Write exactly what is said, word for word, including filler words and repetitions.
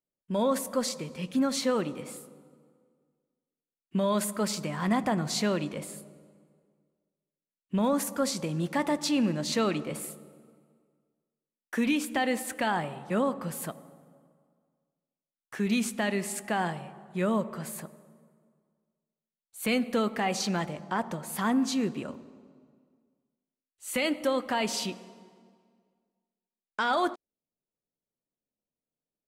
もう少しで敵の勝利です。もう少しであなたの勝利です。もう少しで味方チームの勝利です。クリスタルスカーへようこそ。クリスタルスカーへようこそ。戦闘開始まであとさんじゅうびょう。戦闘開始。青